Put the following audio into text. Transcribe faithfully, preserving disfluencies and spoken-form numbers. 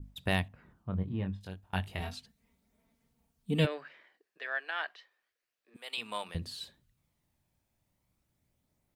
back on the E M Stud podcast. You know, there are not many moments